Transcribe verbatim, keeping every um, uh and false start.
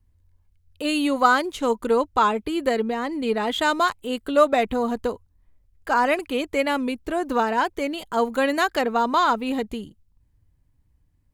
એ યુવાન છોકરો પાર્ટી દરમિયાન નિરાશામાં એકલો બેઠો હતો કારણ કે તેના મિત્રો દ્વારા તેની અવગણના કરવામાં આવી હતી.